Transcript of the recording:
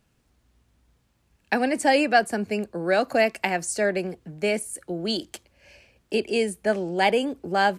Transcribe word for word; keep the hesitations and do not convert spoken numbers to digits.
I want to tell you about something real quick I have starting this week. It is the Letting Love